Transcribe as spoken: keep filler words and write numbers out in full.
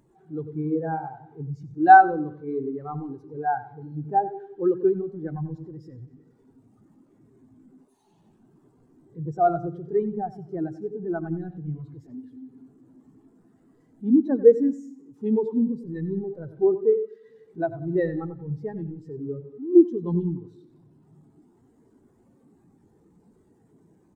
lo que era el discipulado, lo que le llamamos la escuela dominical, o lo que hoy nosotros llamamos crecer. Empezaba a las ocho treinta, así que a las siete de la mañana teníamos que salir. Y muchas veces fuimos juntos en el mismo transporte, la familia del hermano Ponciano y un servidor, muchos domingos.